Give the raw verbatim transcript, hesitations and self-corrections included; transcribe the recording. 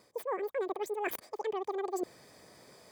He swore on his honor that the Russians were lost if the Emperor would give another division.